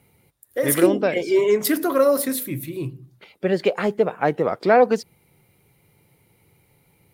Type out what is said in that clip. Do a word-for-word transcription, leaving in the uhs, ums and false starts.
Es Mi pregunta que, es... En cierto grado sí es fifí. Pero es que ahí te va, ahí te va. Claro que es